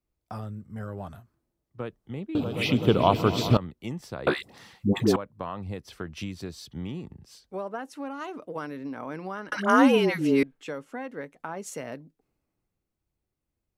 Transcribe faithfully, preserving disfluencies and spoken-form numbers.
on marijuana. But maybe like, she could offer some insight into what bong hits for Jesus means. Well, that's what I wanted to know. And when I interviewed Joe Frederick, I said,